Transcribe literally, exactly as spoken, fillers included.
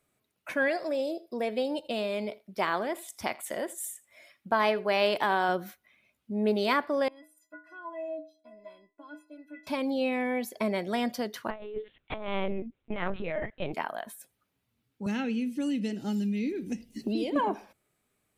currently living in Dallas, Texas, by way of Minneapolis for college, and then Boston for ten years, and Atlanta twice, and now here in Dallas. Wow, you've really been on the move. Yeah.